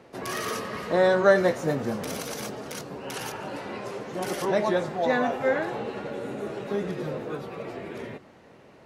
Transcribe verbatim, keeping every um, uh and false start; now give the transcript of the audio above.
And right next to him, Jennifer. Jennifer. Thanks, Jennifer. Jennifer. Thank you, Jennifer.